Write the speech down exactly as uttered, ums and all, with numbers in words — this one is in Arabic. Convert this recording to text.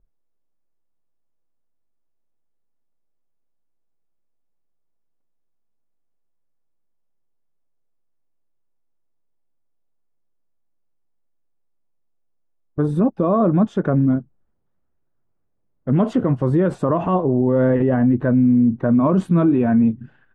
بالظبط. اه الماتش كان الماتش كان فظيع الصراحة، ويعني كان كان أرسنال يعني